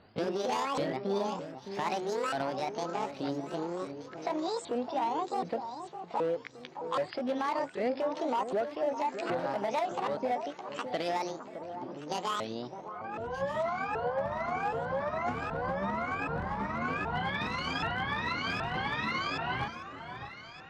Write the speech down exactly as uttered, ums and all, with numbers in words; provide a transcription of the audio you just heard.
सारे बीमार हो जाते हैं। सब यही सुन के आए कि ऐसे बीमार होते हैं कि उनकी मौत वैसे हो जाती है, वजह भी खराब हो जाती है। खतरे वाली जगह